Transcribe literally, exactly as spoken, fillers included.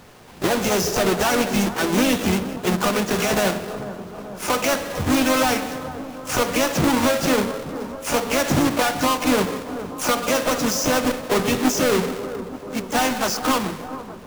When there's solidarity and unity in coming together, forget who you don't like, forget who hurt you, forget who bad talk you, forget what you said or didn't say. The time has come